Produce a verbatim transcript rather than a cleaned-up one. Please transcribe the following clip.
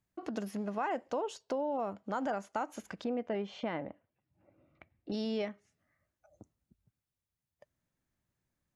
подразумевает то, что надо расстаться с какими-то вещами. И